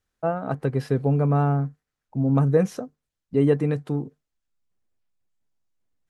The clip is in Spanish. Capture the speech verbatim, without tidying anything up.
hasta que se ponga más, como más densa. Y ahí ya tienes tu,